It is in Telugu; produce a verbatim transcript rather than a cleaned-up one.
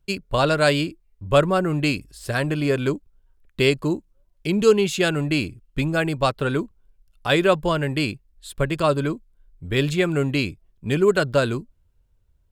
పాలరాయి, బర్మా నుండి శాండిలియర్లు, టేకు, ఇండోనేషియా నుండి పింగాణీ పాత్రలు, ఐరోపా నుండి స్ఫటికాదులు, బెల్జియం నుండి నిలువుటద్దాలు.